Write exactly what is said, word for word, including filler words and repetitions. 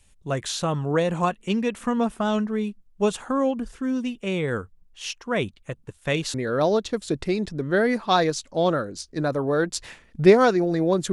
like some red-hot ingot from a foundry, was hurled through the air, straight at the face. Your relatives attain to the very highest honors. In other words, they are the only ones who